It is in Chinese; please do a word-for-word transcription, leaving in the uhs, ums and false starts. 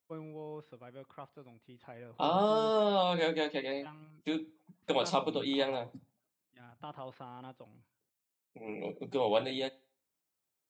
open world survival craft 这种题材的。啊 ，OK OK OK OK， 就跟我差不多一样啊。呀，大逃杀那种。嗯，跟我玩的一样。